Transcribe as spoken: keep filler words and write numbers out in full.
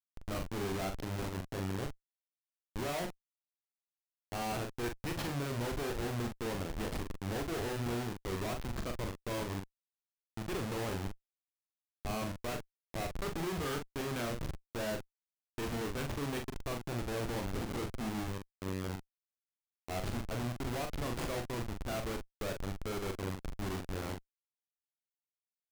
not really lasting more than ten minutes. Well, uh, they're pitching their mobile-only format. Yes, it's mobile-only. They're watching stuff on a phone. It's a bit annoying. Um, but uh, per Bloomberg, they announced that they will eventually make this content available on Bloomberg T V. And, uh, I mean, you can watch it on cell phones and tablets, but I'm sure they're going to computers now.